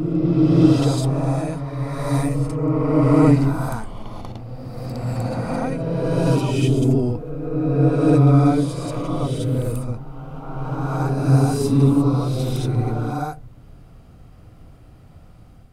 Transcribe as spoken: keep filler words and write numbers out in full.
Just there and bring it back. Okay? That's option four. Then the nose is touch above together. And that's the default one to begin with that.